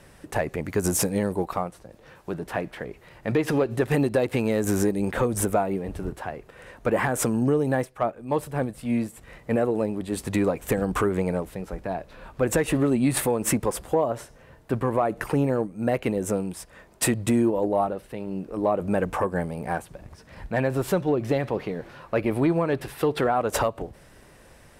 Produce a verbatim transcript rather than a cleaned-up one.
typing because it's an integral constant with the type trait. And basically what dependent typing is, is it encodes the value into the type. But it has some really nice, pro most of the time it's used in other languages to do like theorem proving and other things like that. But it's actually really useful in C plus plus to provide cleaner mechanisms to do a lot of thing, a lot of metaprogramming aspects. And as a simple example here, like if we wanted to filter out a tuple,